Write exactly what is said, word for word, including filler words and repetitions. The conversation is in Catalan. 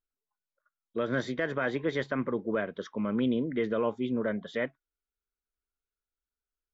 Les necessitats bàsiques ja estan prou cobertes, com a mínim, des de l'Office noranta-set.